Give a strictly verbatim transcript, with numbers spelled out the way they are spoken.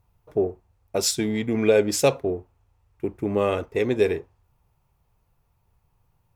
sappo asuwi ɗum laabi sappo to tuma temedere.